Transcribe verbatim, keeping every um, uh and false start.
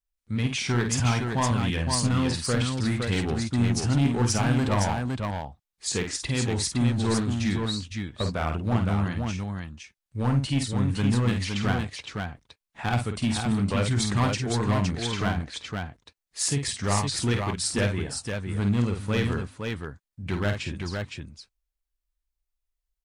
Make sure it's high quality and smells fresh. three tablespoons honey or xylitol. six tablespoons orange juice, about one orange. one teaspoon vanilla extract. Half a teaspoon butterscotch or rum extract. six drops liquid stevia, vanilla flavor. Directions.